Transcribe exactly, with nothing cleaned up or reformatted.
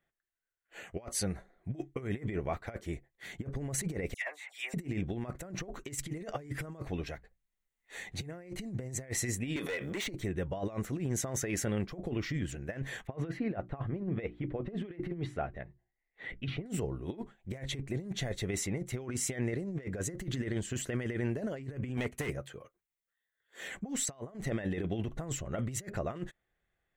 Watson, bu öyle bir vaka ki yapılması gereken yeni delil bulmaktan çok eskileri ayıklamak olacak. Cinayetin benzersizliği ve bir şekilde bağlantılı insan sayısının çok oluşu yüzünden fazlasıyla tahmin ve hipotez üretilmiş zaten. İşin zorluğu, gerçeklerin çerçevesini teorisyenlerin ve gazetecilerin süslemelerinden ayırabilmekte yatıyor. Bu sağlam temelleri bulduktan sonra bize kalan